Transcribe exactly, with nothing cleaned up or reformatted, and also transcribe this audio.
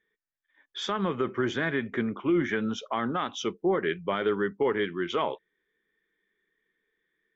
Some of the presented conclusions are not supported by the reported result.